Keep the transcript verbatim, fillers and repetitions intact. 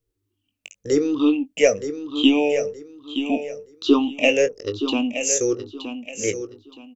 Lim Hung Kiang, Hyo Jung, Ellen and Chan Soon Lim.